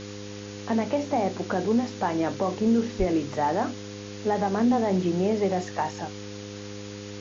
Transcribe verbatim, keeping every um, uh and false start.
En aquesta època d'una Espanya poc industrialitzada, la demanda d'enginyers era escassa.